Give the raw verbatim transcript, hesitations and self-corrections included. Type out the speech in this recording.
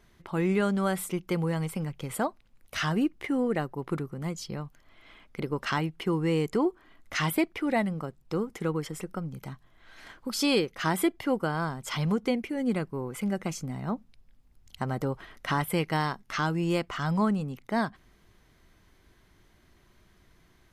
벌려놓았을 때 모양을 생각해서 가위표라고 부르곤 하지요. 그리고 가위표 외에도 가세표라는 것도 들어보셨을 겁니다. 혹시 가세표가 잘못된 표현이라고 생각하시나요? 아마도 가세가 가위의 방언이니까